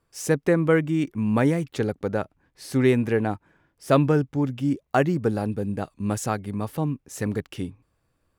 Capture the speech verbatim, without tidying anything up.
ꯁꯦꯞꯇꯦꯝꯕꯔꯒꯤ ꯃꯌꯥꯏ ꯆꯜꯂꯛꯄꯗ ꯁꯨꯔꯦꯟꯗ꯭ꯔꯅ ꯁꯝꯕꯜꯄꯨꯔꯒꯤ ꯑꯔꯤꯕ ꯂꯥꯟꯕꯟꯗ ꯃꯁꯥꯒꯤ ꯃꯐꯝ ꯁꯦꯝꯒꯠꯈꯤ꯫